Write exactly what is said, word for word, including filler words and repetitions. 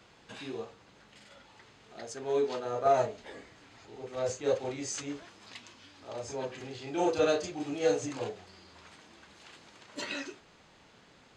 Kiwa anasema wewe mwanahabari, huko tunasikia polisi anasema mtumishi, ndio utaratibu dunia nzima huko.